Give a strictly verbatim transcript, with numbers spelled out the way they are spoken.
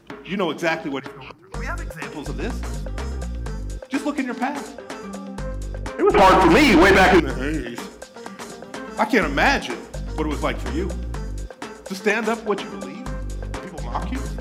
You know exactly what he's going through. We have examples of this. Just look in your past. It was hard for me way back in the days. I can't imagine what it was like for you to stand up for what you believe. People mock you.